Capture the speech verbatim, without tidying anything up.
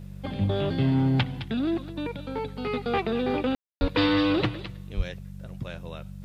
Anyway, I don't play a whole lot.